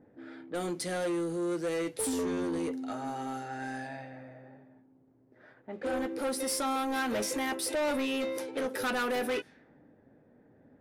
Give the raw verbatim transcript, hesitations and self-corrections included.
don't tell you who they truly are. I'm gonna post a song on my Snap story. It'll cut out every